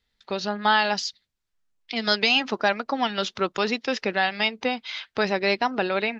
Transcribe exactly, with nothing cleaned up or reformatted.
cosas malas. Es más bien enfocarme como en los propósitos que realmente pues agregan valor en,